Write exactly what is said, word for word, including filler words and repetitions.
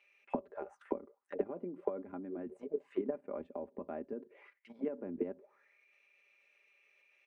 Podcast-Folge. In der heutigen Folge haben wir mal sieben Fehler für euch aufbereitet, die ihr beim Wert